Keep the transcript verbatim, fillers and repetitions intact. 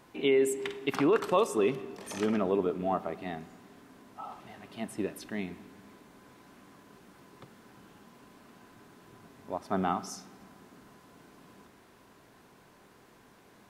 is, if you look closely, zoom in a little bit more if I can. Oh man, I can't see that screen. Lost my mouse.